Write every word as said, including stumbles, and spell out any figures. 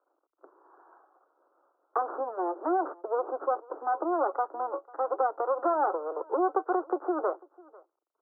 Афина, знаешь, я сейчас посмотрела, как мы когда-то разговаривали, и это просто чудо.